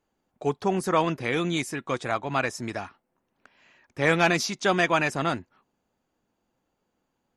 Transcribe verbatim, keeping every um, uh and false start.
고통스러운 대응이 있을 것이라고 말했습니다. 대응하는 시점에 관해서는